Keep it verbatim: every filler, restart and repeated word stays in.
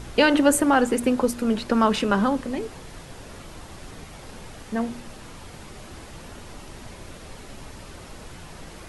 E onde você mora, vocês têm costume de tomar o chimarrão também? Não.